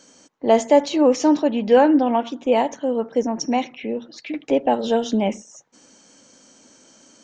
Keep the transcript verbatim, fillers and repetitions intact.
La statue au centre du dôme dans l'amphithéâtre représente Mercure, sculpté par George Ness.